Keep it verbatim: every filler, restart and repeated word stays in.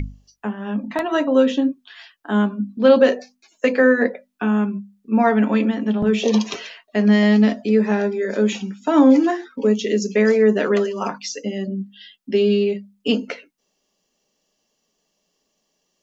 um, kind of like a lotion, a um, little bit thicker, um, more of an ointment than a lotion. And then you have your Ocean Foam, which is a barrier that really locks in the ink.